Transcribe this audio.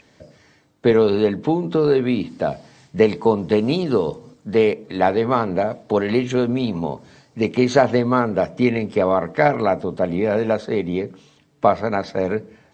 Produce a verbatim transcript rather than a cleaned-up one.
Pero desde el punto de vista del contenido de la demanda, por el hecho mismo de que esas demandas tienen que abarcar la totalidad de la serie, pasan a ser